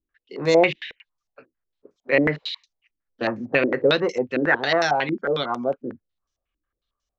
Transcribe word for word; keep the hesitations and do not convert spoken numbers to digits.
ماشي، ماشي. طب أنت أنت بادئ أنت بادئ عليَّ عنيف أوي عامةً.